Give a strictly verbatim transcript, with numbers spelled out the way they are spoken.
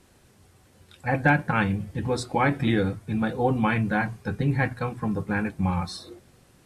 At that time, it was quite clear in my own mind that the thing had come from the planet Mars.